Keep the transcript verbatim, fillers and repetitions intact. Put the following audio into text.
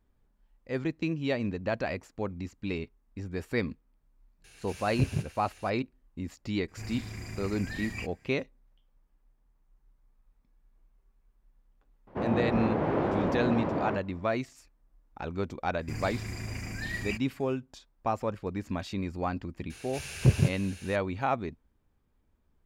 Everything here in the data export display is the same. So file, the first file is T X T. So we're going to click OK. And then it will tell me to add a device. I'll go to add a device. The default password for this machine is one two three four. And there we have it.